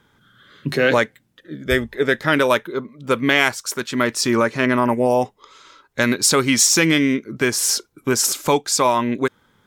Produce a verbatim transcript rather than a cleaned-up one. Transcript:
Okay. Like they they're kind of like the masks that you might see like hanging on a wall, and so he's singing this this folk song with